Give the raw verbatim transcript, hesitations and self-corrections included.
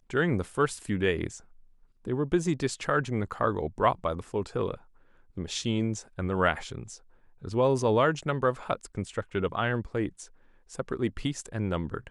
During the first few days, they were busy discharging the cargo brought by the flotilla, the machines and the rations, as well as a large number of huts constructed of iron plates, separately pieced and numbered.